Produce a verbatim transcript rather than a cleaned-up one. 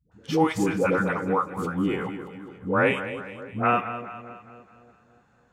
choices that are going to work for you, right? Um,